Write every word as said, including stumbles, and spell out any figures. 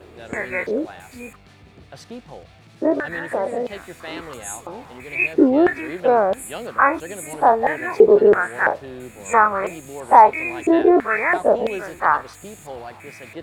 that are in this class. A ski pole. I mean, if you're going to take your family out and you're going to have kids or even young adults, they're going to want to go on a water tube or a boogie board or something like that. How cool is it to have a ski pole like this that gets